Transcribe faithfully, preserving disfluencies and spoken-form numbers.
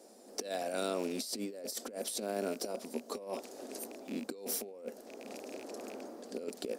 That, huh? When you see that scrap sign on top of a car, you go for it. Okay.